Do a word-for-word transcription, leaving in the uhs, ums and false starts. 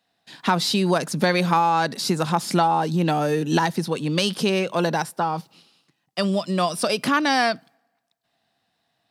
how she works very hard. She's a hustler, you know, life is what you make it, all of that stuff and whatnot. So it kind of,